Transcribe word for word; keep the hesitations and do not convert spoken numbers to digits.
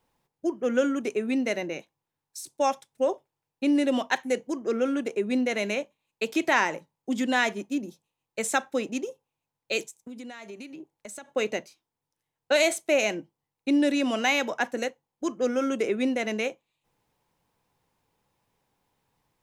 ɓurɗo lollude e windere nde. Sport Pro inniri mo athlete ɓurɗo lollude e windere nde e kitaare ujunaji ɗiɗi e sappo e ɗiɗi e ujunaji ɗiɗi e sappo e tati. E S P N inniri mo nayeɓo athlete ɓurɗo lollude e windere nde